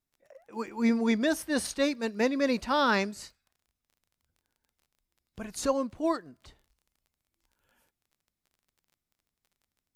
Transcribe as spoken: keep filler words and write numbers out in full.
We, we, we miss this statement many, many times, but it's so important.